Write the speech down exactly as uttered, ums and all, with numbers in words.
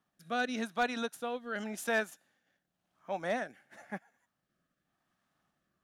His buddy, his buddy looks over him and he says, oh man,